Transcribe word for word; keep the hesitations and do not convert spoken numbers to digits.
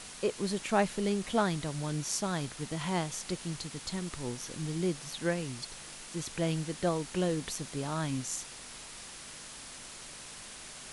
It was a trifle inclined on one side, with the hair sticking to the temples and the lids raised, displaying the dull globes of the eyes.